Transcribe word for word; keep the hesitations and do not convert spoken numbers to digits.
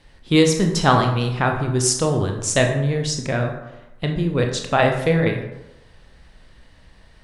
He has been telling me how he was stolen seven years ago and bewitched by a fairy.